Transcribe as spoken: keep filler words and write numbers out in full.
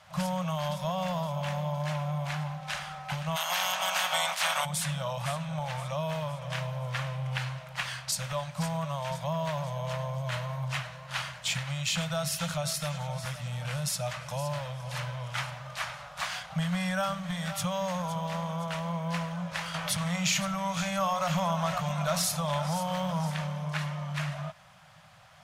کن آقا گناهامو نبین که رو سیاهم مولا صدام کن آقا چی میشه دست خستم و بگیره سقا میمیرم بی تو تو این شلوغی یاره ها مکن دستامو